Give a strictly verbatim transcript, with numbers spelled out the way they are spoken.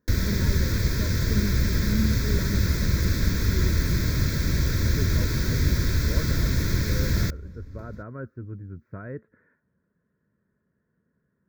Das war damals ja so diese Zeit,